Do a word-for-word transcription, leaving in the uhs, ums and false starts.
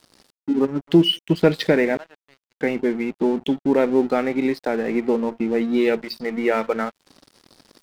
तू तू सर्च करेगा ना कहीं पे भी तो तू पूरा वो गाने की लिस्ट आ जाएगी दोनों की, भाई ये अब इसने दिया बना।